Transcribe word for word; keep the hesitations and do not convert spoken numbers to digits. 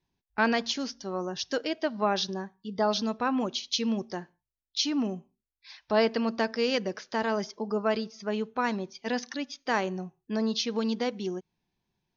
Она чувствовала, что это важно и должно помочь чему-то. Чему? Поэтому так и эдак старалась уговорить свою память раскрыть тайну, но ничего не добилась.